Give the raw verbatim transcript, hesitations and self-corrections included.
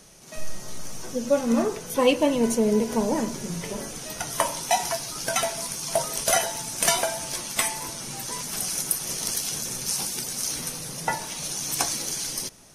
இப்போ நம்ம ஃப்ரை பண்ணி வச்ச வெண்டைக்காவை ஆட் பண்ணிக்கலாம்.